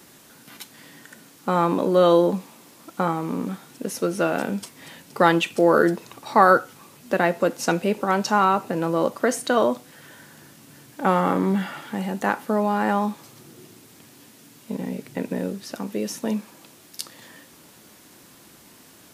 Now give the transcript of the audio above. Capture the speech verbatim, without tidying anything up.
um, a little, um, this was a grunge board heart that I put some paper on top and a little crystal. Um, I had that for a while. You know, it moves, obviously.